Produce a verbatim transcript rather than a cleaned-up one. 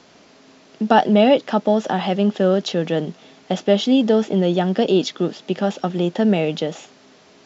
but married couples are having fewer children, especially those in the younger age groups because of later marriages.